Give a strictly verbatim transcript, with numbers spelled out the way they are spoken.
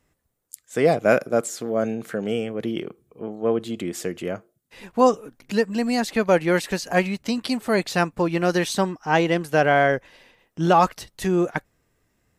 So yeah, that that's one for me. What do you? What would you do, Sergio? Well, let, let me ask you about yours, because are you thinking, for example, you know, there's some items that are locked to a